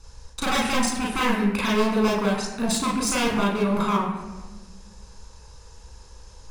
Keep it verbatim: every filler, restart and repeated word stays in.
Tommy Cassidy found him carrying the leg rest and stood beside Maddie on the hearth.